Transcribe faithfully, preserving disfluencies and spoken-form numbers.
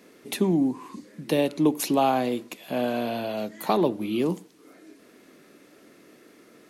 tool that looks like a color wheel.